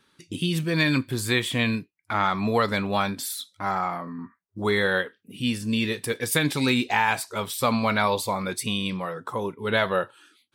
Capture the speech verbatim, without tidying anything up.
he's been in a position uh, more than once um, where he's needed to essentially ask of someone else on the team or the coach, whatever,